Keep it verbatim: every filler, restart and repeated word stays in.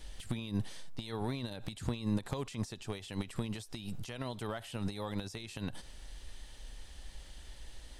between the arena, between the coaching situation, between just the general direction of the organization.